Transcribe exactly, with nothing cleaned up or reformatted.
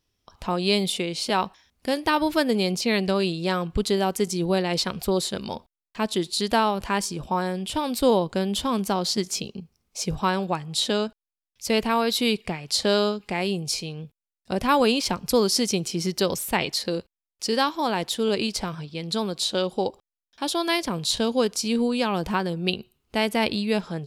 讨厌学校，跟大部分的年轻人都一样，不知道自己未来想做什么。他只知道他喜欢创作跟创造事情，喜欢玩车，所以他会去改车、改引擎。而他唯一想做的事情其实只有赛车，直到后来出了一场很严重的车祸。他说那一场车祸几乎要了他的命，待在医院很